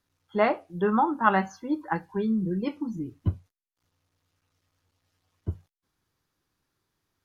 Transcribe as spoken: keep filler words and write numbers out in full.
Clay demande par la suite à Quinn de l'épouser.